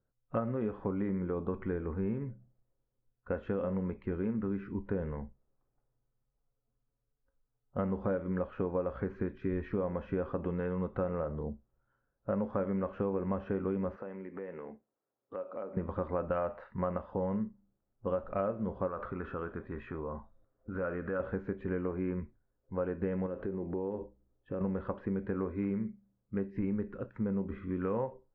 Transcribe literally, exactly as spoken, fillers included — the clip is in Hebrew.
אנו יכולים להודות לאלוהים כאשר אנו מכירים ברשעותנו. אנו חייבים לחשוב על החסד שישוע המשיח אדוננו נתן לנו. אנו חייבים לחשוב על מה שאלוהים עשה עם ליבנו. רק אז נבחר לדעת מה נכון, ורק אז נוכל להתחיל לשרת את ישוע. זה על ידי החסד של אלוהים, ועל ידי אמונתנו בו, שאנו מחפשים את אלוהים, מציעים את עצמנו בשבילו,